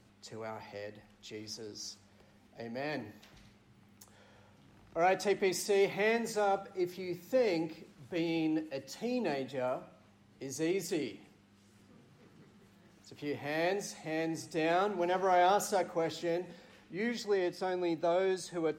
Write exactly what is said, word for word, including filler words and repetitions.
to our head, Jesus. Amen. All right, T P C, hands up if you think being a teenager is easy. It's a few hands, hands down. Whenever I ask that question, usually it's only those who are